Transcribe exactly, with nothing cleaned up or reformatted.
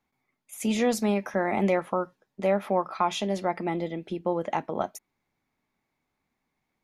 Seizures may occur and therefore therefore caution is recommended in people with epilepsy.